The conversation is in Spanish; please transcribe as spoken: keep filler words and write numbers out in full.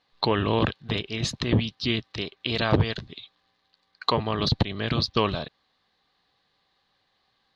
Color de este billete era verde, como los primeros dólares.